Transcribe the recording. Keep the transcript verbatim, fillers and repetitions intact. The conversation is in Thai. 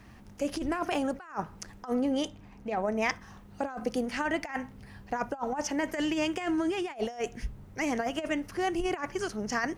แกคิดมากไปเองหรือเปล่าเอาอย่างนี้เดี๋ยววันเนี้ยเราไปกินข้าวด้วยกันรับรองว่าฉันจะเลี้ยงแกมื้อใหญ่ๆเลยในฐานะที่แกเป็นเพื่อนที่รักที่สุดของฉัน